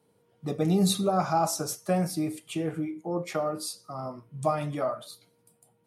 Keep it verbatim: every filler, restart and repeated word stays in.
The peninsula has extensive cherry orchards and vineyards.